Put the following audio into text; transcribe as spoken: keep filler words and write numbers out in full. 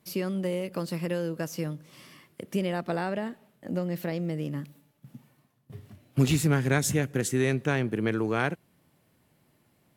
de consejero de Educación. Tiene la palabra don Efraín Medina. Muchísimas gracias, presidenta. En primer lugar,